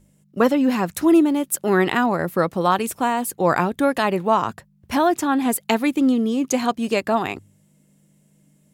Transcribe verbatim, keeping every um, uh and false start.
Whether you have twenty minutes or an hour for a Pilates class or outdoor guided walk, Peloton has everything you need to help you get going.